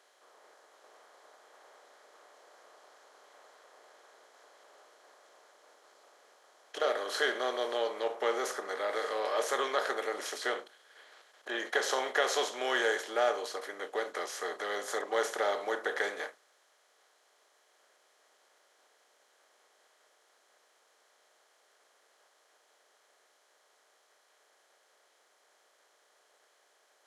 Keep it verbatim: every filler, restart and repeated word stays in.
Claro, sí, no, no, no, no puedes generar o hacer una generalización. Y que son casos muy aislados, a fin de cuentas, eh, debe ser muestra muy pequeña.